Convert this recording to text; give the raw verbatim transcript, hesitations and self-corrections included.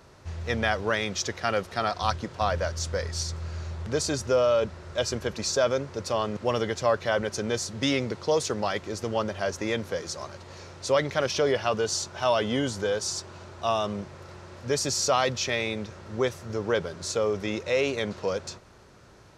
in that range to kind of kind of occupy that space. This is the S M fifty-seven that's on one of the guitar cabinets, and this, being the closer mic, is the one that has the in-phase on it. So I can kind of show you how this, how I use this. Um, this is side chained with the ribbon. So the A input